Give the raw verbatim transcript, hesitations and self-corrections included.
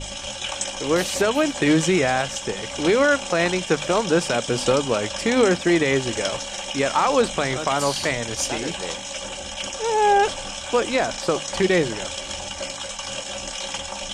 We're so enthusiastic. We were planning to film this episode like two or three days ago. Yet I was playing That's Final Fantasy. Eh, but yeah, so two days ago.